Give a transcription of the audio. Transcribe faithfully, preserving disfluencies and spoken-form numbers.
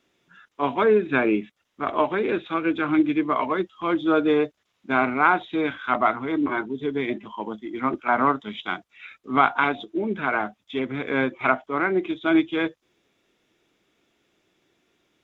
آقای ظریف و آقای اسحاق جهانگیری و آقای تاجزاده در رأس خبرهای مربوط به انتخابات ایران قرار داشتند و از اون طرف طرفداران کسانی که